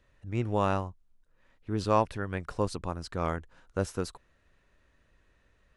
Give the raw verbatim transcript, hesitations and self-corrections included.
Meanwhile, he resolved to remain close upon his guard, lest those